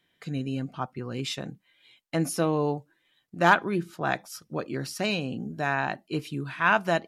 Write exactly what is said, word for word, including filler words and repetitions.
Canadian population. And so that reflects what you're saying, that if you have that